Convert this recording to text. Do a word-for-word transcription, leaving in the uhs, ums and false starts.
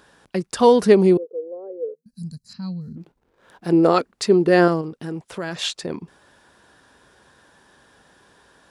I told him he was a liar and a coward, and knocked him down and thrashed him.